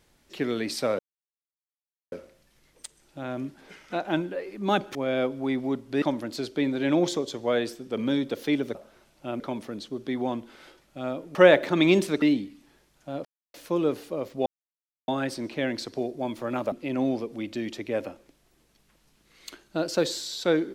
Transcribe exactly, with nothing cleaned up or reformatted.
particularly so. Um, and my where we would be conference has been that in all sorts of ways that the mood, the feel of the um, conference would be one uh, prayer coming into the uh, full of, of wise and caring support one for another in all that we do together. Uh, so, so